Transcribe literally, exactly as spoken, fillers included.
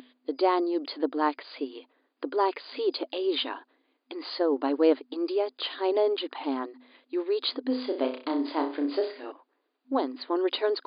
the Danube to the Black Sea, the Black Sea to Asia, and so, by way of India, China, and Japan, you reach the Pacific and San Francisco, whence one returns